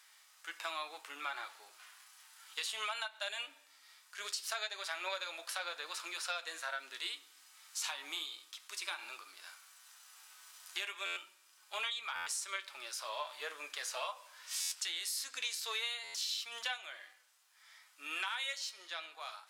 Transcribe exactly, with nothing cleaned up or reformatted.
불평하고 불만하고 예수님을 만났다는, 그리고 집사가 되고 장로가 되고 목사가 되고 선교사가 된 사람들이 삶이 기쁘지가 않는 겁니다. 여러분, 오늘 이 말씀을 통해서 여러분께서 예수 그리스도의 심장을 나의 심장과